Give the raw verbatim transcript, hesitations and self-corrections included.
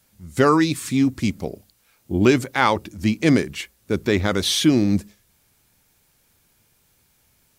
Very few people live out the image that they had assumed